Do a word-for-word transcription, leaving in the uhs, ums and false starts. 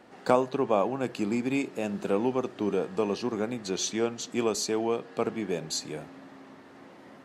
Cal trobar un equilibri entre l'obertura de les organitzacions i la seua pervivència.